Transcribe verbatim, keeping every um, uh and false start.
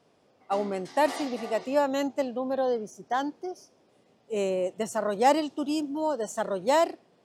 aumentar significativamente el número de visitantes, eh, desarrollar el turismo, desarrollar